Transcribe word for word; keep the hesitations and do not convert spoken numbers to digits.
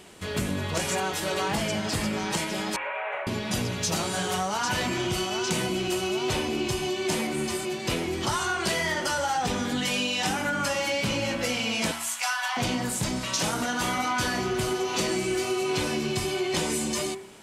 Put out the light, turn it alive. Only the lonely Arabian skies, turn it alive.